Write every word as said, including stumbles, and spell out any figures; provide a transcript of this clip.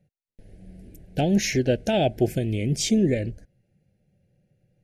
当时的大部分年轻人